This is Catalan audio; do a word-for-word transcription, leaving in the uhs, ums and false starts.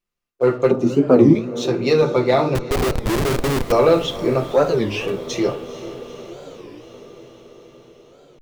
Per participar-hi s'havia de pagar una suma de vint dòlars i una quota d'inscripció.